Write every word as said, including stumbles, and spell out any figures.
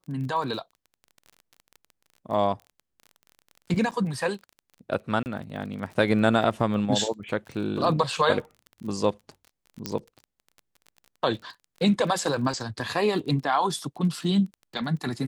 من ده ولا لا؟ اه. تيجي ناخد مثال. اتمنى، يعني محتاج ان انا افهم الموضوع مش بشكل الاكبر مختلف. شويه. بالظبط. بالظبط. طيب، انت مثلا مثلا تخيل انت عاوز تكون فين كمان ثلاثين